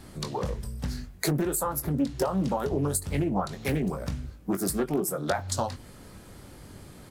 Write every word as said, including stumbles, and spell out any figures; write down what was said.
in the world. Computer science can be done by almost anyone, anywhere, with as little as a laptop